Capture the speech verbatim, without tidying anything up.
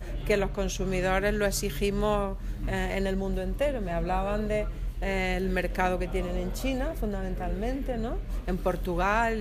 que los consumidores lo exigimos eh, en el mundo entero. Me hablaban de eh, el mercado que tienen en China, fundamentalmente, ¿no? En Portugal.